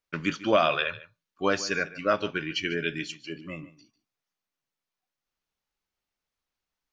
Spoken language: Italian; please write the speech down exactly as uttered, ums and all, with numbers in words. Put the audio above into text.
virtuale può essere attivato per ricevere dei suggerimenti.